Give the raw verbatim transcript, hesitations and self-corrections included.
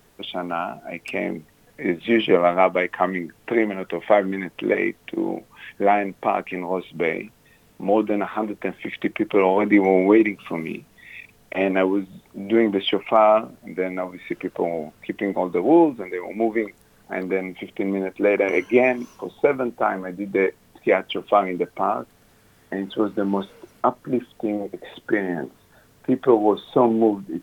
Shana, I came, as usual, a rabbi coming three minutes or five minutes late to Lion Park in Ross Bay. More than one hundred fifty people already were waiting for me. And I was doing the shofar, and then obviously people were keeping all the rules, and they were moving. And then fifteen minutes later, again, for seventh time, I did the Tkiat Shofar in the park. And it was the most uplifting experience. People were so moved. It